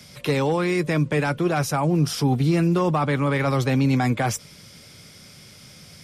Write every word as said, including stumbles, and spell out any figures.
Que hoy temperaturas aún subiendo, va a haber nueve grados de mínima en Castilla.